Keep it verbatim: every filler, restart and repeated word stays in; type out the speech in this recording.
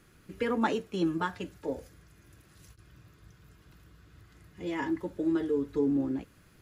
Pero maitim, bakit po? Hayaan ko pong maluto muna.